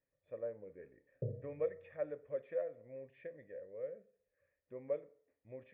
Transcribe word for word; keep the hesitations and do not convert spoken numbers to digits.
مثلا این مدلی دنبال کله پاچه از مورچه میگه وای دنبال مورچه